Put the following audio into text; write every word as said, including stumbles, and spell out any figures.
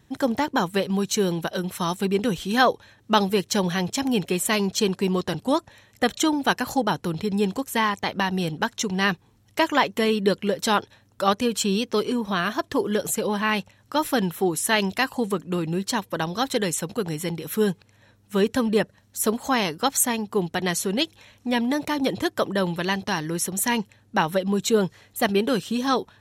công tác bảo vệ môi trường và ứng phó với biến đổi khí hậu bằng việc trồng hàng trăm nghìn cây xanh trên quy mô toàn quốc, tập trung vào các khu bảo tồn thiên nhiên quốc gia tại ba miền Bắc Trung Nam. Các loại cây được lựa chọn có tiêu chí tối ưu hóa hấp thụ lượng xê o hai, góp phần phủ xanh các khu vực đồi núi trọc và đóng góp cho đời sống của người dân địa phương. Với thông điệp Sống khỏe, góp xanh cùng Panasonic nhằm nâng cao nhận thức cộng đồng và lan tỏa lối sống xanh, bảo vệ môi trường, giảm biến đổi khí hậu